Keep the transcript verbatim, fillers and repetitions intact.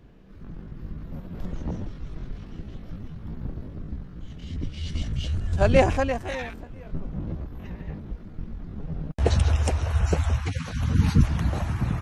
خليها خليها خليها خليها